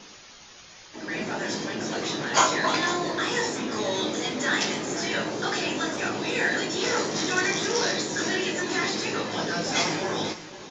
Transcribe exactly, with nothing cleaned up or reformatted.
Grandfather's spring collection last year. Oh no, I have some gold and diamonds too. Okay, let's go. Where? With you, to Dorner Jewelers. I'm gonna get some cash too. Well, that's how